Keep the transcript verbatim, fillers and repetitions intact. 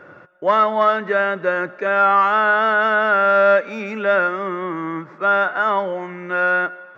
ووجدك عائلا فأغنى